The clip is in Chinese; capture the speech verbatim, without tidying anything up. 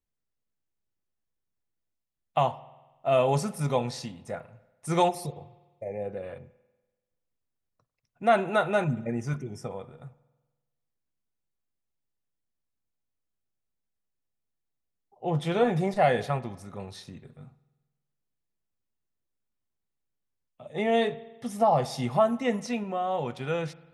哦，呃，我是资工系这样，资工所。对对对，那那那你呢？你是读什么的？我觉得你听起来也像读资工系的，呃因为不知道欸喜欢电竞吗？我觉得